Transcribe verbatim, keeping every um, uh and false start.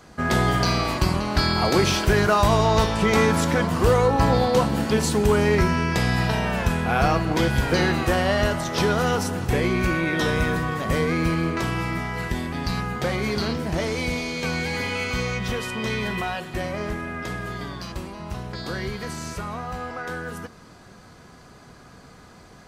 I wish that all kids could grow up this way, out with their dads just baling hay, baling hay, just me and my dad, the greatest summer.